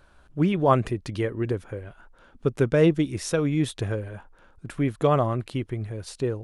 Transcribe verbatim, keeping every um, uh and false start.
We wanted to get rid of her, but the baby is so used to her that we've gone on keeping her still.